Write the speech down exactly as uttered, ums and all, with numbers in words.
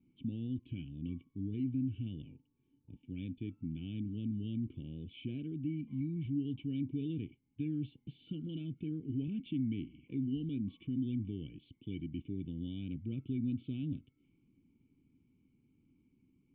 Small town of Raven Hollow. A frantic nine one one call shattered the usual tranquility. "There's someone out there watching me." A woman's trembling voice, pleaded before the line abruptly went silent.